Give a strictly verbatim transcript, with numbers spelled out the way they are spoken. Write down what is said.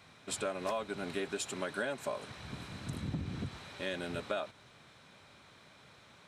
was down in Ogden and gave this to my grandfather. And in about